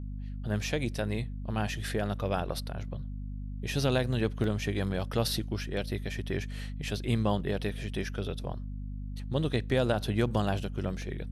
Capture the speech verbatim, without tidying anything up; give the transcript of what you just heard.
hanem segíteni a másik félnek a választásban. És ez a legnagyobb különbség, ami a klasszikus értékesítés és az inbound értékesítés között van. Mondok egy példát, hogy jobban lásd a különbséget.